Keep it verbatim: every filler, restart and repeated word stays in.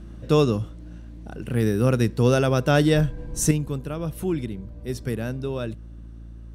Todo, alrededor de toda la batalla, se encontraba Fulgrim esperando al